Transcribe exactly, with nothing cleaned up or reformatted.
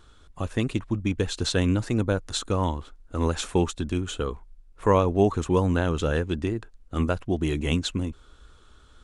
I think it would be best to say nothing about the scars, unless forced to do so, for I walk as well now as I ever did, and that will be against me.